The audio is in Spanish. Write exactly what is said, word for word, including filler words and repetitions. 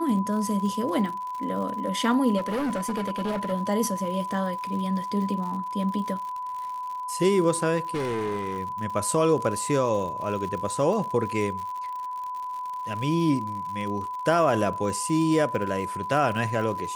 Entonces dije, bueno, lo, lo llamo y le pregunto. Así que te quería preguntar eso, si había estado escribiendo este último tiempito. Sí, vos sabés que me pasó algo parecido a lo que te pasó a vos, porque a mí me gustaba la poesía, pero la disfrutaba, no es algo que